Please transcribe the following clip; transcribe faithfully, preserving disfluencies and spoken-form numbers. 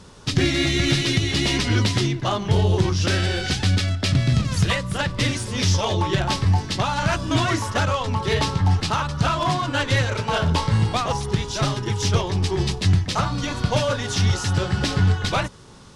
Ты в любви поможешь. Вслед за песней шел я по родной сторонке, оттого, наверное, повстречал девчонку. Там, где в поле чистом